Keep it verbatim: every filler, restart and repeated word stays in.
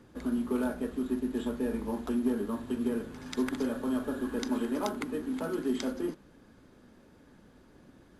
Nicolas, Catius était échappé avec Van Stringel et Van Stringel occupait la première place au classement général. C'était une fameuse échappée